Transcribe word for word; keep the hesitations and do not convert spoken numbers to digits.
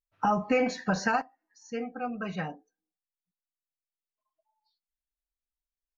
El temps passat, sempre envejat.